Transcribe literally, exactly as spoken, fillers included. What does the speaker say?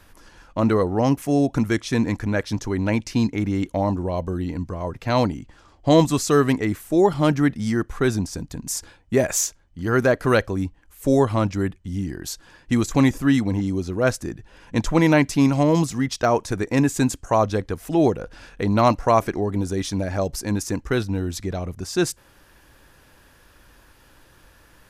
under a wrongful conviction in connection to a nineteen eighty-eight armed robbery in Broward County. Holmes was serving a four hundred year prison sentence. Yes, you heard that correctly, four hundred years. He was twenty-three when he was arrested. In twenty nineteen, Holmes reached out to the Innocence Project of Florida, a nonprofit organization that helps innocent prisoners get out of the system.